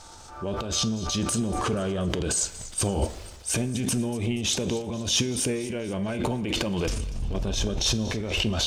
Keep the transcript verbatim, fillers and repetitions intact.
私の実のクライアントです。そう、先日納品した動画の修正依頼が舞い込んできたので、私は血の気が引きました。